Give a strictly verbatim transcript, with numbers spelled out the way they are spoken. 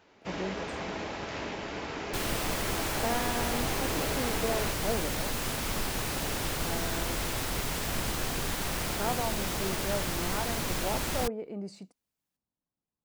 Wat denk ik van? Uh, dat is natuurlijk wel helder. Uh, ga dan voor jezelf nadenken. Wat zou je in die situatie